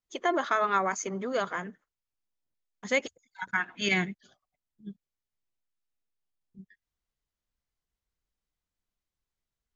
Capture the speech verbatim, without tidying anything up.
kita bakal ngawasin juga kan. Maksudnya kita nggak akan, iya.